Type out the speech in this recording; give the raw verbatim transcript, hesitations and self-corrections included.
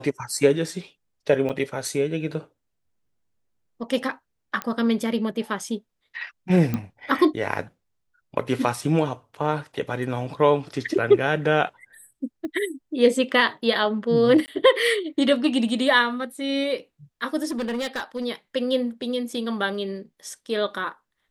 motivasi aja sih, cari motivasi aja gitu. Oke, Kak. Aku akan mencari motivasi. Hmm, Aku ya motivasimu apa? Tiap hari nongkrong, cicilan gak ada. iya sih, Kak. Ya ampun. Hmm. Hidupku gini-gini amat sih. Aku tuh sebenarnya Kak punya pingin pingin sih ngembangin skill Kak.